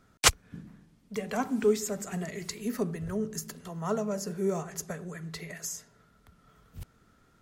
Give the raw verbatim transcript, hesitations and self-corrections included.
Der Datendurchsatz einer L T E-Verbindung ist normalerweise höher als bei U M T S.